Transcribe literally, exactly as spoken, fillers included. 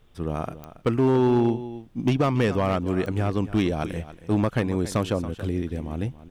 ဆိုတာဘလို့မိဘမဲ့သွားတာမျိုးတွေအများဆုံးတွေ့ရလဲသူမခိုင်နေဝင်စောင့်ရှောက်နေတဲ့ကလေးတွေထဲမှာလေ